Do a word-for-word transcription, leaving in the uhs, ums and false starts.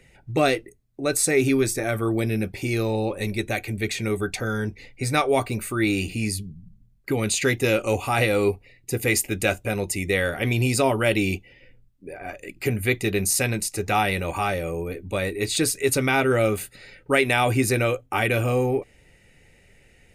But let's say he was to ever win an appeal and get that conviction overturned. He's not walking free. He's going straight to Ohio to face the death penalty there. I mean, he's already uh, convicted and sentenced to die in Ohio, but it's just, it's a matter of right now he's in Idaho.